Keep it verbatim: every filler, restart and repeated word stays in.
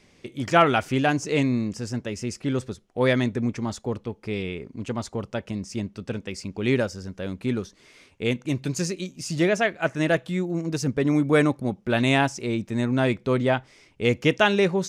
Y claro, la fila en sesenta y seis kilos, pues obviamente mucho más corto que, mucho más corta que en ciento treinta y cinco libras, sesenta y un kilos. Entonces, y si llegas a, a tener aquí un desempeño muy bueno como planeas eh, y tener una victoria, eh, ¿qué tan lejos